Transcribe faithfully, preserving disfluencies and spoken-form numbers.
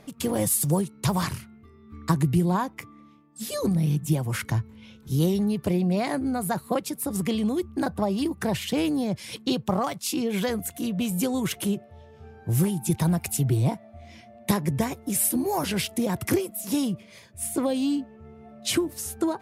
выкрикивая свой товар. Акбилак — юная девушка. Ей непременно захочется взглянуть на твои украшения и прочие женские безделушки. Выйдет она к тебе, тогда и сможешь ты открыть ей свои чувства.